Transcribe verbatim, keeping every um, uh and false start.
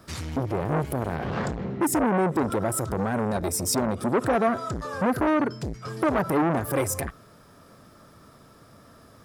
ideal para ese momento en que vas a tomar una decisión equivocada, mejor tómate una fresca.